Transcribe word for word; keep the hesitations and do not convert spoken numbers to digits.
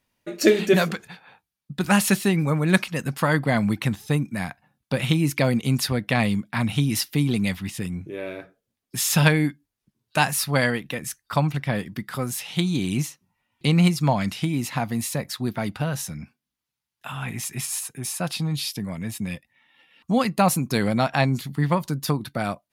two different. No, but, but that's the thing. When we're looking at the program, we can think that, but he is going into a game and he is feeling everything. Yeah. So that's where it gets complicated, because he is, in his mind, he is having sex with a person. Oh, it's it's it's such an interesting one, isn't it? What it doesn't do, and I, and we've often talked about